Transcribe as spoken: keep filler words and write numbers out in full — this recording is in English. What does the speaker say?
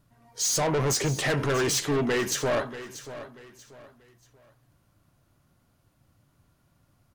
Some of his contemporary schoolmates were